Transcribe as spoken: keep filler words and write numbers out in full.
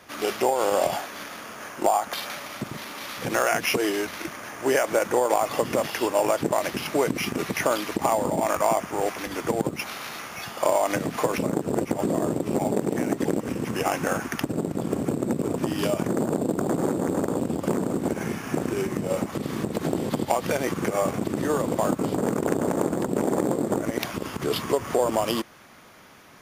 the door uh, locks, and they're actually, we have that door lock hooked up to an electronic switch that turns the power on and off for opening the doors. Uh, and of course, like the original car, it was all mechanical behind there. But the, uh, the uh, authentic uh, Euro parts, just look for them on eBay.